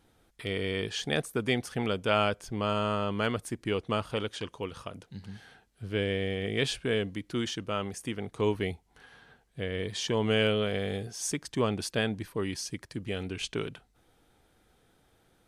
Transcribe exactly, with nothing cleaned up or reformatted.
שני הצדדים צריכים לדעת מה, מה הם הציפיות, מה החלק של כל אחד. Mm-hmm. ויש ביטוי שבא מסטיבן קובי, שאומר, seek to understand before you seek to be understood.